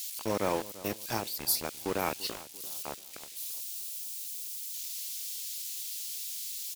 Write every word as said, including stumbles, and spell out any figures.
Ankoraŭ ne perdis la kuraĝon.